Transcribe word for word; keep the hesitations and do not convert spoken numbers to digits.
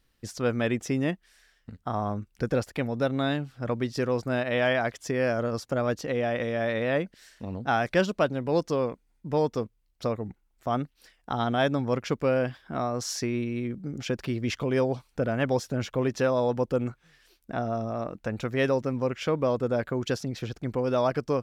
v medicíne. A to je teraz také moderné, robiť rôzne á í akcie a rozprávať á í, á í, á í. Ano. A každopádne bolo to, bolo to celkom fun. A na jednom workshope si všetkých vyškolil, teda nebol si ten školiteľ, alebo ten, ten čo viedol ten workshop, ale teda ako účastník si všetkým povedal, ako to